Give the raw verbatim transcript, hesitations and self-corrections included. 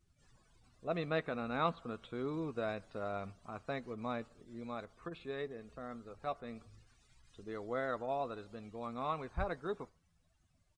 let me make an announcement or two that uh, I think we might, you might appreciate in terms of helping to be aware of all that has been going on. We've had a group of